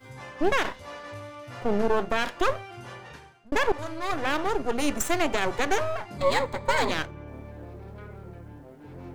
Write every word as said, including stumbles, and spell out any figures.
Ndar Kuhuro Darto Ndar wonno lamorgo leydi Sénégal gadan yanta kaña